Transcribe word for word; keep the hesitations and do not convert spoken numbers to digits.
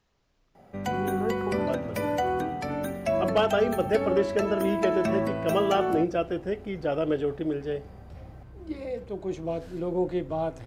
अब बात आई मध्य प्रदेश के अंदर भी कहते थे कि कमलनाथ नहीं चाहते थे कि ज़्यादा मेजोरिटी मिल जाए। ये तो कुछ बात लोगों की बात है।